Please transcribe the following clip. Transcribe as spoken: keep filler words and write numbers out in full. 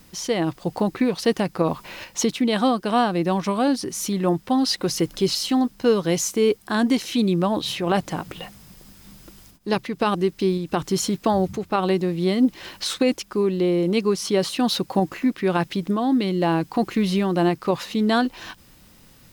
sert pour conclure cet accord. C'est une erreur grave et dangereuse si l'on pense que cette question peut rester indéfiniment sur la table. La plupart des pays participants aux pourparlers de Vienne souhaitent que les négociations se concluent plus rapidement, mais la conclusion d'un accord final